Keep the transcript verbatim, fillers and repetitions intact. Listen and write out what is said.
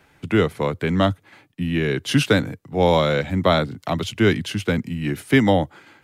ambassadør for Danmark i øh, Tyskland, hvor øh, han var ambassadør i Tyskland i øh, fem år.